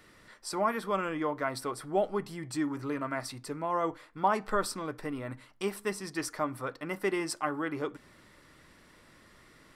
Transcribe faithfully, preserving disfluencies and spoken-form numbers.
So I just want to know your guys' thoughts. What would you do with Lionel Messi tomorrow? My personal opinion, if this is discomfort, and if it is, I really hope...